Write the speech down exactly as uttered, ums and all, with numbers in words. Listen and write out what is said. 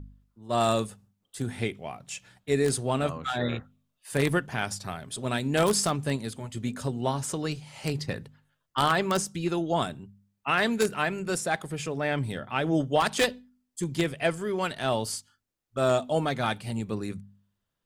love to hate watch. It is one of oh, my sure. favorite pastimes. When I know something is going to be colossally hated, I must be the one. I'm the I'm the sacrificial lamb here. I will watch it to give everyone else the, oh my God, can you believe